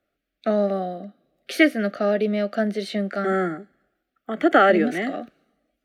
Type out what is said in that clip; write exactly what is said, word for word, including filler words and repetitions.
ああ、季節の変わり目を感じる瞬間。うん。あ、多々ありますか？あるよね。